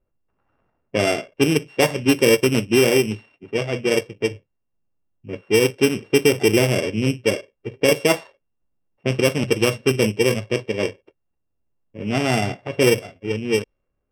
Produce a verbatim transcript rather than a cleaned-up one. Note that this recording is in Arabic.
فكلمة واحد دي كرتونة كبيرة أوي، مش مش أي حد يعرف يكتبها. بس هي الكل- الفكرة كلها إن أنت تسترشح، فأنت في الآخر ما ترجعش تبدأ من كده، محتاج تغير. إنما حتى يعني